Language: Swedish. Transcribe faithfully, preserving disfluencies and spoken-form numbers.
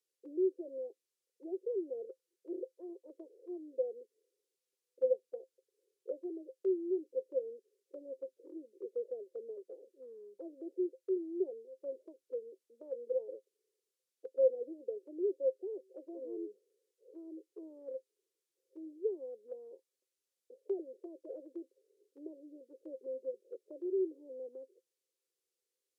liksom jag, jag känner alltså handen på hjärtat. Jag känner ingen person som är så trygg i sig själv som Malta är. Mm. Alltså det finns ingen som fucking vandrar på den här jorden som är så fast. Alltså mm. han, han är så jävla självsäker. Alltså typ när vi gjorde besök med en gud så ställer in honom att